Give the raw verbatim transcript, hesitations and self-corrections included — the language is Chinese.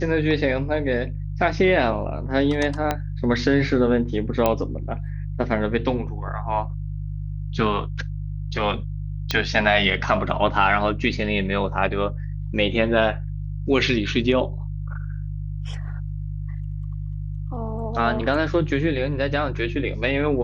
现在剧情他给下线了，他因为他什么身世的问题不知道怎么的，他反正被冻住了，然后就就就现在也看不着他，然后剧情里也没有他，就每天在卧室里睡觉。哦啊，你刚才说绝区零，你再讲讲绝区零呗，因为我。